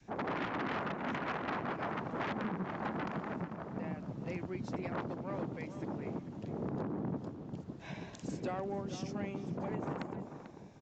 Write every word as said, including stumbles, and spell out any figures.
that they reached the end of the road, basically. Star Wars trains, what is this?